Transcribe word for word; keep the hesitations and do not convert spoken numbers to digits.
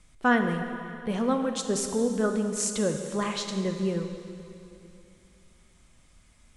Finally, the hill on which the school building stood flashed into view.